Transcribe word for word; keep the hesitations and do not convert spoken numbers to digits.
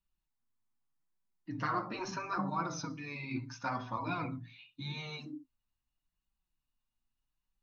Eu estava pensando agora sobre o que você estava falando, e